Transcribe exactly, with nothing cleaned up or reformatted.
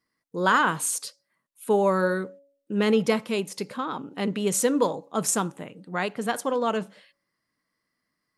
last for many decades to come and be a symbol of something, right? Because that's what a lot of